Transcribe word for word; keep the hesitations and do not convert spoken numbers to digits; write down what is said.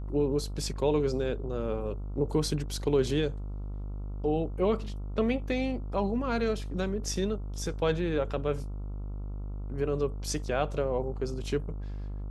os psicólogos, né, na, no curso de psicologia, ou eu acredito, também tem alguma área, eu acho, da medicina, que você pode acabar virando psiquiatra ou alguma coisa do tipo.